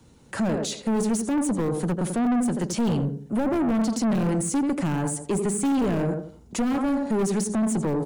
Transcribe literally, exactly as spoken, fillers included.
Coach, who is responsible for the performance of the team. Robbo wanted to know in supercars, is the C E O. Driver, who is responsible